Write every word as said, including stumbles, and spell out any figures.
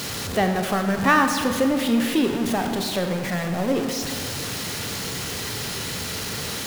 Then the farmer passed within a few feet without disturbing her in the least.